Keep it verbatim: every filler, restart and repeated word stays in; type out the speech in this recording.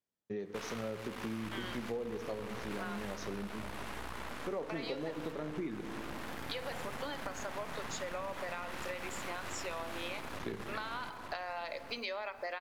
e persone da tutti, tutti i voli stavano infilando nella sala in giù. Però appunto molto per... tranquillo. Io per fortuna il passaporto ce l'ho per altre destinazioni, sì. ma eh, quindi ora per